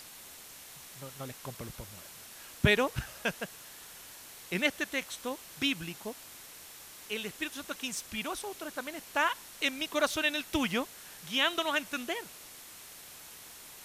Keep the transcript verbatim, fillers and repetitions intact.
no, no les compro los postmodernos. Pero en este texto bíblico, el Espíritu Santo que inspiró a esos autores también está en mi corazón, en el tuyo, guiándonos a entender.